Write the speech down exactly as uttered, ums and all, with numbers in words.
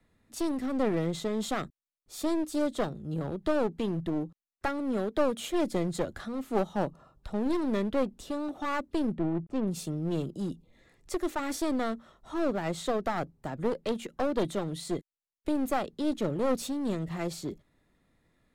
健康的人身上先接种牛痘病毒，当牛痘确诊者康复后，同样能对天花病毒进行免疫。这个发现呢，后来受到 W H O 的重视，并在一九六七年开始